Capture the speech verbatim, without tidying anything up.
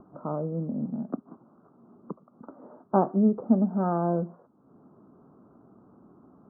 call you name it. Uh, you can have